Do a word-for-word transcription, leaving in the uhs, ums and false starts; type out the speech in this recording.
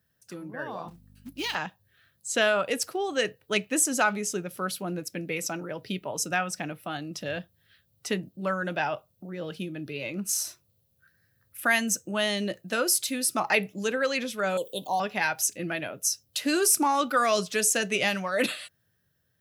doing cool. very well. Yeah. So it's cool that like this is obviously the first one that's been based on real people. So that was kind of fun to to learn about real human beings. Friends, when those two small, I literally just wrote in all caps in my notes, two small girls just said the N-word.